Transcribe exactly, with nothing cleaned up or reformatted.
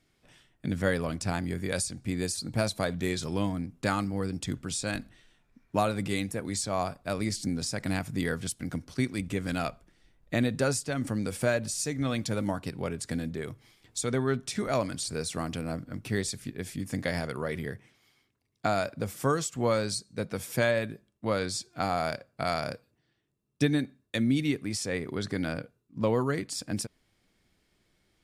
in a very long time. You have the S and P this in the past five days alone down more than two percent. A lot of the gains that we saw, at least in the second half of the year, have just been completely given up. And it does stem from the Fed signaling to the market what it's going to do. So there were two elements to this, Ranjan. I'm, I'm curious if you, if you think I have it right here. Uh, the first was that the Fed was uh, uh, didn't immediately say it was going to lower rates, and so